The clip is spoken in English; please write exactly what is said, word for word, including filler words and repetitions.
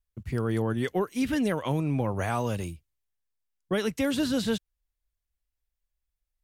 superiority or even their own morality, right? Like there's this, this